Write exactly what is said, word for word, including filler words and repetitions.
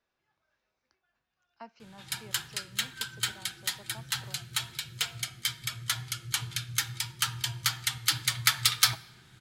афина сбер джой вместе собираем свой заказ про